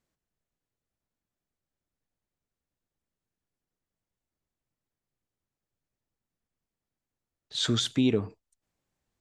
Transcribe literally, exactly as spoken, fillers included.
Suspiro.